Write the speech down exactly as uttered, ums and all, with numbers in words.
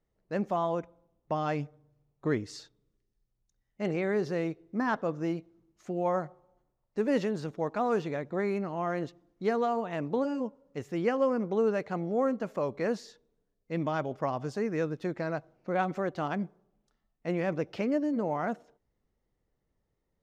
then followed by Greece. And here is a map of the four divisions, the four colors. You got green, orange, yellow, and blue. It's the yellow and blue that come more into focus in Bible prophecy. The other two kind of forgotten for a time. And you have the king of the north,